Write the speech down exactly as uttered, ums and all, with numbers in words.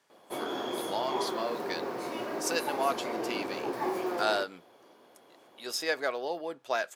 long smoke and sitting and watching the T V. Um, you'll see I've got a little wood platform